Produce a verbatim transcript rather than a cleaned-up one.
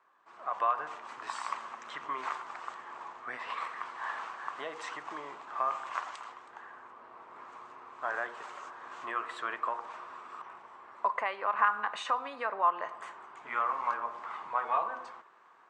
about it. This keep me waiting. Yeah, it's keep me hot. I like it. New York is very cold. Okay, Orhan, show me your wallet. You are on my, my wallet?